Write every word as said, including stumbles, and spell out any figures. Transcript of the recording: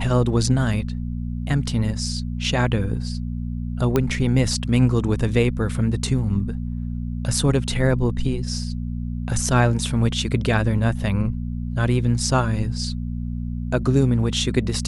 Held was night, emptiness, shadows. A wintry mist mingled with a vapor from the tomb. A sort of terrible peace. A silence from which you could gather nothing, not even sighs. A gloom in which you could distinguish